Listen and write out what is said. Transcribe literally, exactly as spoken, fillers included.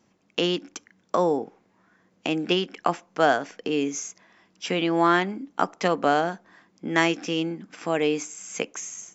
eight O and date of birth is twenty one October nineteen forty six